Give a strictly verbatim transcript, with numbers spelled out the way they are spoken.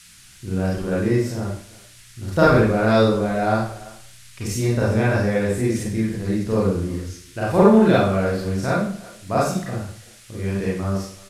La naturaleza no está preparado para que sientas ganas de agradecer y sentirte feliz todos los días. La fórmula para visualizar, básica, obviamente hay más